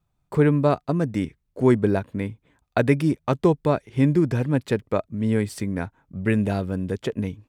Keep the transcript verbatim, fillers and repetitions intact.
ꯈꯣꯏꯔꯝꯕ ꯑꯃꯗꯤ ꯀꯣꯏꯕ ꯂꯥꯛꯅꯩ ꯑꯗꯒꯤ ꯑꯇꯣꯞꯄ ꯍꯤꯟꯗꯨ ꯙꯔꯃ ꯆꯠꯄ ꯃꯤꯑꯣꯏꯁꯤꯡꯅ ꯕ꯭ꯔꯤꯟꯗꯥꯕꯟꯗ ꯆꯠꯅꯩ꯫